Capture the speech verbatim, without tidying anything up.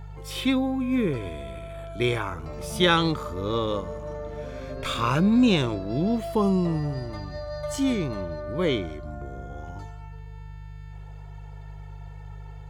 秋月两相和，潭面无风镜未磨。